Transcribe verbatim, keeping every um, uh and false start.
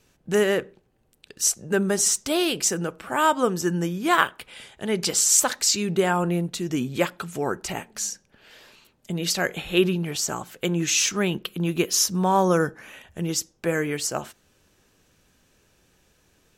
the the mistakes and the problems and the yuck, and it just sucks you down into the yuck vortex. And you start hating yourself, and you shrink, and you get smaller, and you spare yourself.